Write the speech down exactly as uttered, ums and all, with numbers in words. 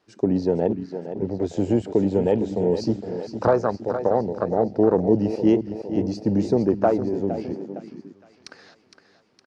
collisionnels. Les processus collisionnels sont aussi très importants, notamment pour modifier les distributions de taille des objets.